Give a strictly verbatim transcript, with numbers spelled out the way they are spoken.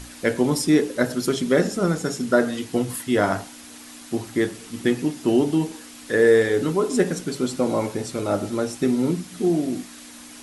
É como se as pessoas tivessem essa necessidade de confiar, porque o tempo todo, é, não vou dizer que as pessoas estão mal intencionadas, mas tem muito.